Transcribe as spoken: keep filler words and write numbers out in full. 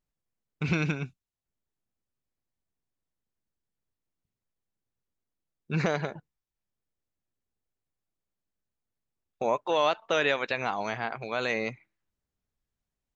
ผมก็กลัวว่าตัวเดียวมันจะเหงาไงฮะผมก็เลย